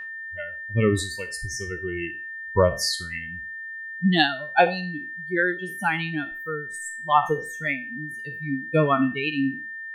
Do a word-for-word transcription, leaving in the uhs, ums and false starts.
Okay. I thought it was just like specifically breadth strain. No, I mean, you're just signing up for lots of strains if you go on a dating